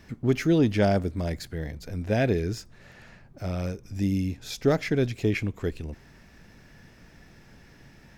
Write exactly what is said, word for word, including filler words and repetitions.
which really jive with my experience, and that is uh, the structured educational curriculum.